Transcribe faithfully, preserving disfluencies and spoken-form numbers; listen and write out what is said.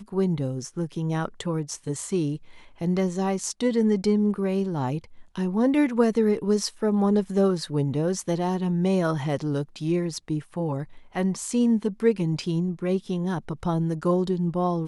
windows looking out towards the sea, and as I stood in the dim gray light, I wondered whether it was from one of those windows that Adam Mayle had looked years before and seen the brigantine breaking up upon the Golden Ball